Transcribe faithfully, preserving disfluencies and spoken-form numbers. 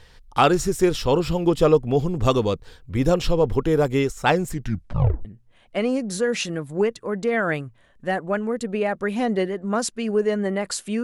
আরএসএসের সরসঙ্ঘচালক মোহন ভাগবত বিধানসভা ভোটের আগে science city Any exertion of wit or daring that one were to be apprehended, it must be within the next few